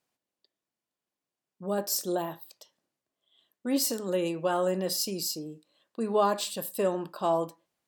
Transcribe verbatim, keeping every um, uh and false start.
What's Left? Recently, while in Assisi, we watched a film called